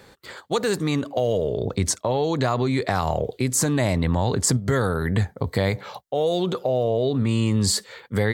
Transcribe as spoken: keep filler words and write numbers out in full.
What does it mean, owl? It's O W L. It's an animal. It's a bird, okay? Old owl means very